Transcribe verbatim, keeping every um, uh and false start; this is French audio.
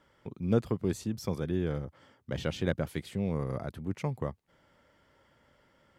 notre possible sans aller euh, bah, chercher la perfection euh, à tout bout de champ, quoi.